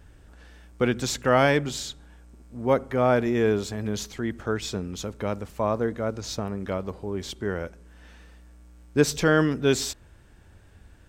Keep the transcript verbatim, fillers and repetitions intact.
But it describes what God is in his three persons of God the Father, God the Son, and God the Holy Spirit. This term, this